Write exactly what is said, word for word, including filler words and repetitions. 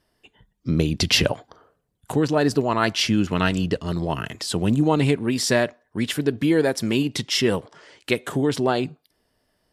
made to chill. Coors Light is the one I choose when I need to unwind. So when you want to hit reset, reach for the beer that's made to chill. Get Coors Light